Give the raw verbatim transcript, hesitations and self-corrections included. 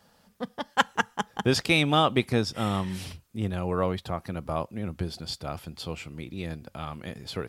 This came up because, um, you know, we're always talking about, you know, business stuff and social media, and um, it sort